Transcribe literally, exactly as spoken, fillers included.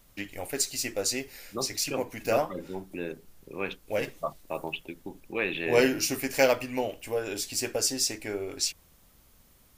Et en fait, ce qui s'est passé, Non, c'est c'est que six sûr. mois plus Tu vois, tard, par exemple, euh, ouais, je- ouais, ah, pardon, je te coupe. Ouais, j'ai, ouais, je fais très rapidement. Tu vois, ce qui s'est passé, c'est que